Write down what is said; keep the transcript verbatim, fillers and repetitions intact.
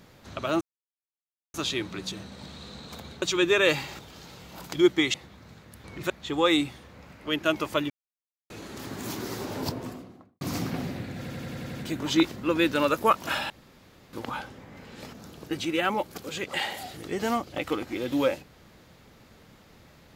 abbastanza semplice. Faccio vedere i due pesci. Se vuoi, vuoi intanto fargli che così lo vedono da qua. Ecco qua. Le giriamo così, le vedono, eccole qui le due